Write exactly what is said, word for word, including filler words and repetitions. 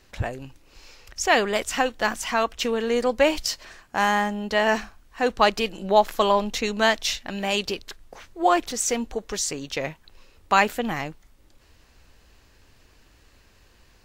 clone. So let's hope that's helped you a little bit, and uh, hope I didn't waffle on too much and made it quite a simple procedure. Bye for now.